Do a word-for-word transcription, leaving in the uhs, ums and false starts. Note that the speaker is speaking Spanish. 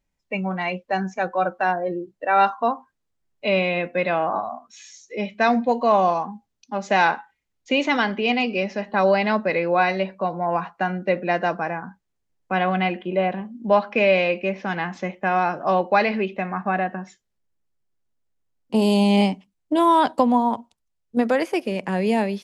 tengo una distancia corta del trabajo, eh, pero está un poco, o sea, sí se mantiene, que eso está bueno, pero igual es como bastante plata para, para un alquiler. ¿Vos qué, qué zonas estabas, o cuáles viste más baratas? Eh, no, como me parece que había visto